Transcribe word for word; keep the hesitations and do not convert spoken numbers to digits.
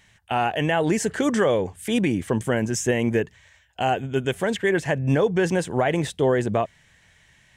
Uh, and now Lisa Kudrow, Phoebe from Friends, is saying that uh, the, the Friends creators had no business writing stories about